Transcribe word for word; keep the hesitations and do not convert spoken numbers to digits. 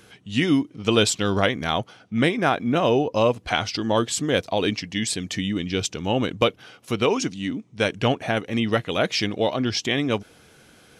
You, the listener right now, may not know of Pastor Mark Smith. I'll introduce him to you in just a moment. But for those of you that don't have any recollection or understanding of